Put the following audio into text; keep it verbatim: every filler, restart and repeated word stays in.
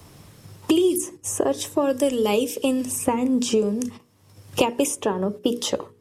Please search for the Life in San Juan Capistrano picture.